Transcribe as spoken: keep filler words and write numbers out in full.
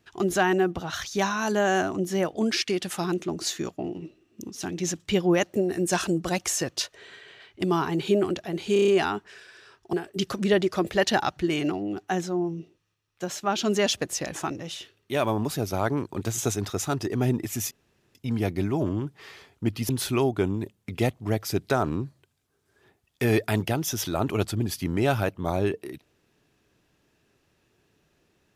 und seine brachiale und sehr unstete Verhandlungsführung. Sozusagen diese Pirouetten in Sachen Brexit, immer ein Hin und ein Her und die, wieder die komplette Ablehnung. Also das war schon sehr speziell, fand ich. Ja, aber man muss ja sagen, und das ist das Interessante, immerhin ist es ihm ja gelungen, mit diesem Slogan Get Brexit Done äh, ein ganzes Land oder zumindest die Mehrheit mal